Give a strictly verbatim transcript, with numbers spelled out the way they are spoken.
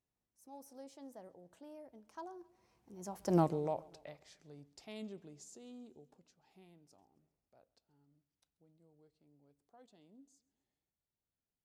Small solutions that are all clear in colour, and there's often not a lot to actually tangibly see or put your hands on. But um, when you're working with proteins,